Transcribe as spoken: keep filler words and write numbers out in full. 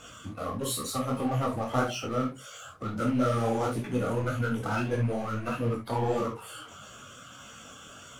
بص الصراحة طول ما احنا في مرحلة الشباب قدامنا وقت كبير أوي إن احنا نتعلم وإن احنا نتطور.